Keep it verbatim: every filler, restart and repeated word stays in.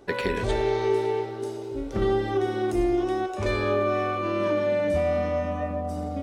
dedicated.